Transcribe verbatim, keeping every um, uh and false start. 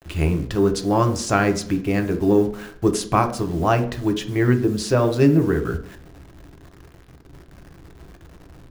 came till its long sides began to glow with spots of light which mirrored themselves in the river.